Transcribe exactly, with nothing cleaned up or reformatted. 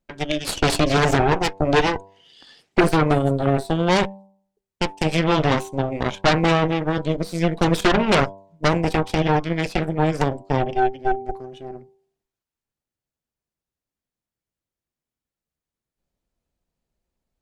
bir ilişki yaşayacağı zaman hep bunları göz önüne alındırıyorsun ve hep tecrübe oluyor aslında bunlar. Ben de yani böyle duygusuz gibi konuşuyorum da ben de çok şey gördüm geçirdim, o yüzden bu kadar bilebiliyorum da konuşuyorum.